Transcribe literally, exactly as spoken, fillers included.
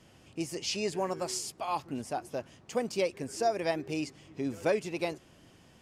is that she is one of the Spartans. That's the twenty-eight Conservative M Ps who voted against